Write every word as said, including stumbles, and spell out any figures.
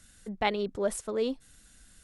Benny blissfully.